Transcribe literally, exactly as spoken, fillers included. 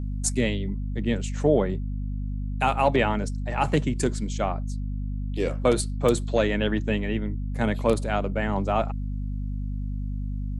game against Troy, I'll be honest, I think he took some shots. Yeah. Post post play and everything, and even kind of close to out of bounds. I